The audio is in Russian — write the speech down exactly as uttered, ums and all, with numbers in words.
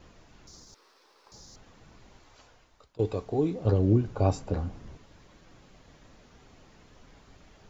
Кто такой Рауль Кастро?